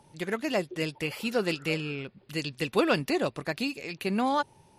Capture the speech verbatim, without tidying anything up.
yo creo que del, del tejido del, del, del, del pueblo entero, porque aquí el que no